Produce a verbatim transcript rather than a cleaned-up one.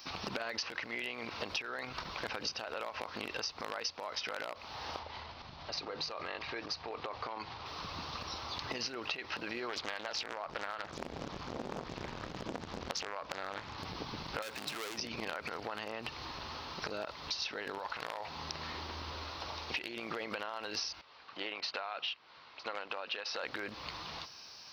the bags for commuting and touring. If I just take that off, I can use that's my race bike straight up. That's the website, man, food and sport dot com. Here's a little tip for the viewers, man. That's a ripe banana. That's a ripe banana. It opens real easy. You can open it with one hand. Look at that. It's just ready to rock and roll. If you're eating green bananas, you're eating starch. It's not going to digest that good.